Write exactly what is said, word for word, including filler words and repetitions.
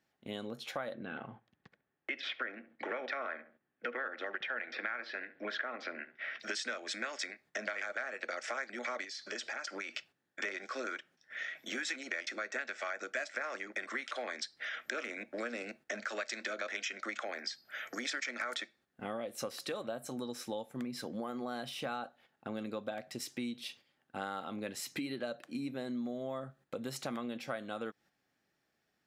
And let's try it now. It's spring, grow time. The birds are returning to Madison, Wisconsin. The snow is melting, and I have added about five new hobbies this past week. They include using eBay to identify the best value in Greek coins, building, winning, and collecting dug-up ancient Greek coins, researching how to... Alright, so still that's a little slow for me, so one last shot. I'm going to go back to speech. Uh, I'm going to speed it up even more, but this time I'm going to try another...